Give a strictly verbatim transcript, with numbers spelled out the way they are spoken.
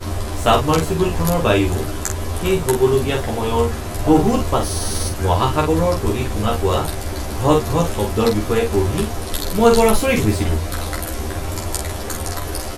ছাবমাৰ্চিবলখনৰ বায়ু শেষ হ'বলগীয়া সময়ৰ বহুত পাছত মহাসাগৰৰ তলিত শুনা পোৱা ঘট ঘট শব্দৰ বিষয়ে পঢ়ি মই বৰ আচৰিত হৈছিলোঁ।